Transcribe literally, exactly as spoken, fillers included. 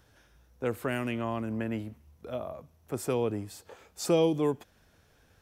they're frowning on in many uh, facilities. So the